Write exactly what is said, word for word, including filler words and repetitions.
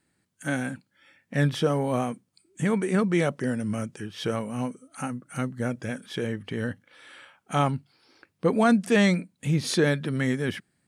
Uh, and so uh, he'll be he'll be up here in a month or so. I'll, I've, I've got that saved here. Um, but one thing he said to me, this